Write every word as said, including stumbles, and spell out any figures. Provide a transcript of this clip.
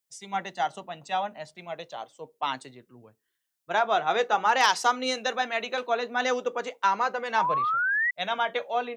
SC માટે ચારસો પંચાવન, એસટી માટે ચારસો પાંચ જેટલું હોય. બરાબર. હવે તમારે આસામની અંદર ભાઈ મેડિકલ કોલેજમાં લેવું તો પછી આમાં તમે ના ભરી શકો. એના માટે ઓલ